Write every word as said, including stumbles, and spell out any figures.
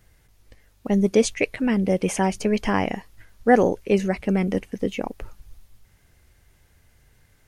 When the district commander decides to retire, Riddle is recommended for the job.